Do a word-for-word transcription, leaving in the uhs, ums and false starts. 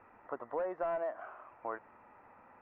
Put the blaze on it. We're